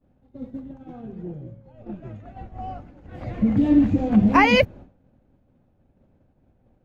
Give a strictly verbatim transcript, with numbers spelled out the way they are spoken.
Allez.